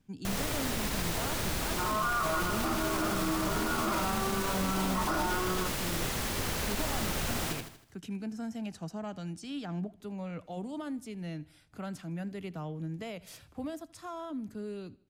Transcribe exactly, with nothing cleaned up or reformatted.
인쇄되는 그 김근태 선생의 저서라든지 양복 등을 어루만지는 그런 장면들이 나오는데 보면서 참 그